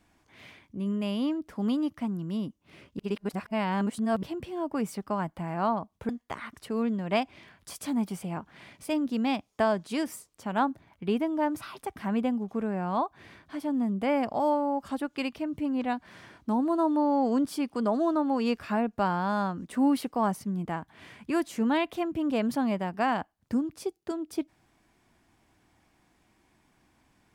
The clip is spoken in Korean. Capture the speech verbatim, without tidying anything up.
닉네임 도미니카님이 이리다가 무슨 캠핑하고 있을 것 같아요. 불 딱 좋을 노래 추천해주세요. 쌤 김에 The Juice처럼 리듬감 살짝 가미된 곡으로요 하셨는데 어 가족끼리 캠핑이라 너무너무 운치 있고 너무너무 이 가을밤 좋으실 것 같습니다. 이 주말 캠핑 감성에다가 둠칫둠칫